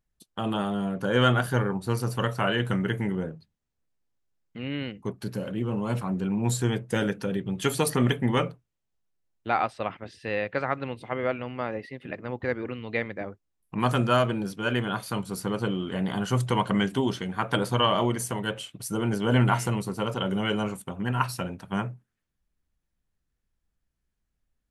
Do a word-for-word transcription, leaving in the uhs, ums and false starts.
انا تقريبا اخر مسلسل اتفرجت عليه كان بريكنج باد. امم. كنت تقريبا واقف عند الموسم الثالث تقريبا. شفت اصلا بريكنج باد؟ لا الصراحه، بس كذا حد من صحابي بقى اللي هم دايسين في الاجنبي وكده بيقولوا انه جامد قوي. عامة ده بالنسبة لي من أحسن المسلسلات ال... يعني أنا شفته ما كملتوش، يعني حتى الإثارة أوي لسه ما جاتش، بس ده بالنسبة لي من أحسن امم. المسلسلات الأجنبية اللي أنا شفتها، من أحسن، أنت فاهم؟